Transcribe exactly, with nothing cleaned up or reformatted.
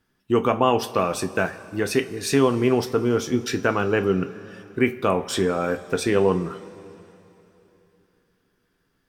joka maustaa sitä. Ja se, se on minusta myös yksi tämän levyn rikkauksia, että siellä on